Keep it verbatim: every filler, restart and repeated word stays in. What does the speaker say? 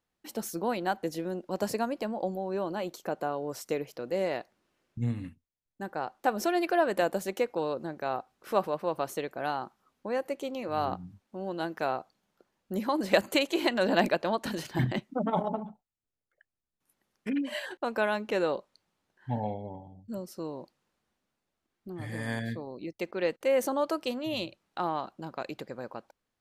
人すごいなって自分、私が見ても思うような生き方をしてる人で、うん。なんか多分それに比べて私結構なんかふわふわふわふわしてるから、親的にはうん。もうなんか日本じゃやっていけへんのじゃないかって思ったんじゃない？分からんけど。ああ。そうそう。まへあでもえ。そう言ってくれて、その時に、ああ、なんか言っとけばよかった